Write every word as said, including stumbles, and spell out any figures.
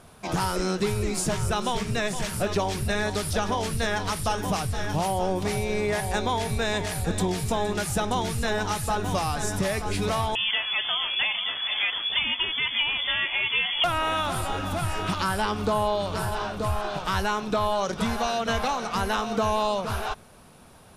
تندیس زمانه جان دو جهان ابوالفضل حامی امام طوفان زمان ابوالفضل تکرار علمدار علمدار دیوانگان علمدار